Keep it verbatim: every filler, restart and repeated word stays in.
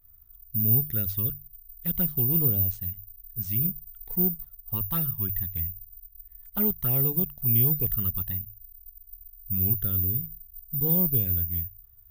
মোৰ ক্লাছত এটা সৰু ল'ৰা আছে যি খুব হতাশ হৈ থাকে আৰু তাৰ লগত কোনেও কথা নাপাতে। মোৰ তালৈ বৰ বেয়া লাগে।